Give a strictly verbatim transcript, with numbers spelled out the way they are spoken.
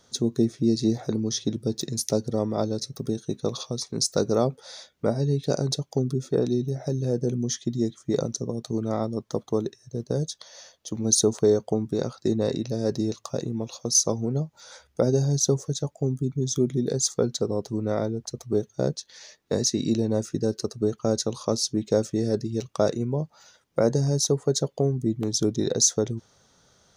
وكيفية حل مشكل بث إنستغرام على تطبيقك الخاص إنستغرام. ما عليك أن تقوم بفعله لحل هذا المشكل يكفي أن تضغط هنا على الضبط والإعدادات، ثم سوف يقوم بأخذنا إلى هذه القائمة الخاصة هنا. بعدها سوف تقوم بالنزول للأسفل، تضغط هنا على التطبيقات، نأتي إلى نافذة التطبيقات الخاص بك في هذه القائمة. بعدها سوف تقوم بالنزول للأسفل